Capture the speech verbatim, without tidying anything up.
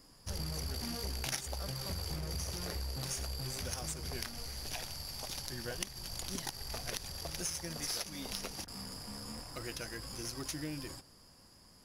This is the house up here. Are you ready? Yeah. Right. This is gonna be sweet. Okay, Tucker, this is what you're gonna do.